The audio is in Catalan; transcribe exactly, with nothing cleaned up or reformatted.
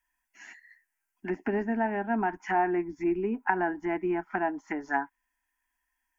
Després de la guerra marxà a l'exili a l'Algèria francesa.